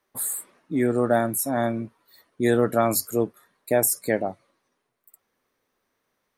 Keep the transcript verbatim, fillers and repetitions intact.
of Eurodance and Eurotrance group Cascada.